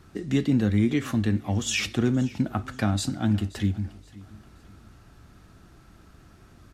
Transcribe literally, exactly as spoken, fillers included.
wird in der Regel von den ausströmenden Abgasen angetrieben.